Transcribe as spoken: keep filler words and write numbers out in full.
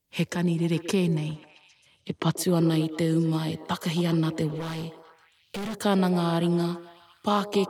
He kanirere kēnei, e patu ana i te uma, e takahi ana te wai. E raka ana ngā ringa, pāke